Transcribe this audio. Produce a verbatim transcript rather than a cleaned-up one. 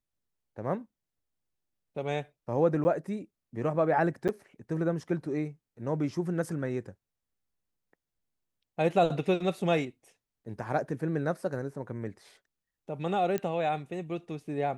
تمام. تمام. فهو دلوقتي بيروح بقى بيعالج طفل، الطفل ده مشكلته ايه؟ ان هو بيشوف الناس الميته. هيطلع الدكتور نفسه ميت. انت حرقت الفيلم لنفسك، انا لسه ما كملتش. طب ما انا قريت اهو يا عم، فين البلوت تويست دي يا عم؟